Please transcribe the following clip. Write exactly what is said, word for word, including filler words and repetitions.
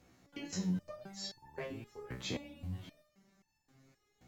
Isn't Buzz ready for a change?